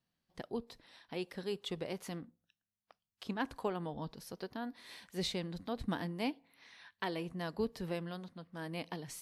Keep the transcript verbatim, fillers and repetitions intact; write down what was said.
הטעות העיקרית שבעצם כמעט כל המורות עושות אותן, זה שהן נותנות מענה על ההתנהגות, והן לא נותנות מענה על הסיבה.